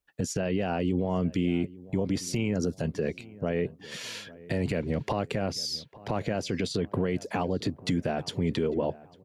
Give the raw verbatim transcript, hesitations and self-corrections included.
It's that, yeah, you want to be, you want to be seen as authentic, right? And again, you know, podcasts, podcasts are just a great outlet to do that when you do it well.